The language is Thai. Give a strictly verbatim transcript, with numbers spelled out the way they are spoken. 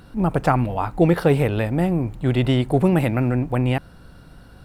มาประจำเหรอวะกูไม่เคยเห็นเลยแม่งอยู่ดีๆกูเพิ่งมาเห็นมันวันนี้